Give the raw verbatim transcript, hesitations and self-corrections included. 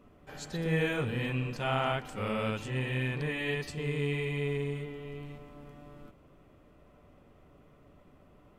Still intact virginity.